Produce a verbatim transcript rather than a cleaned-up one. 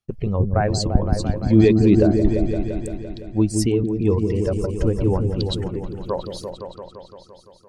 accepting our privacy policy. You agree that we save your data for twenty-one days frauds.